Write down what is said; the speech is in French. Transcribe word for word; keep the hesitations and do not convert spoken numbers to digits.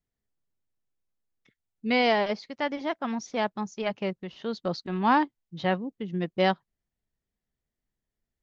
Mais euh, est-ce que tu as déjà commencé à penser à quelque chose? Parce que moi, j'avoue que je me perds.